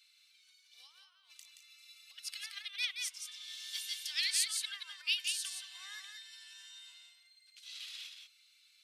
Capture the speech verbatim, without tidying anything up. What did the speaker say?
What's gonna happen next? Is the dinosaur gonna rage so hard?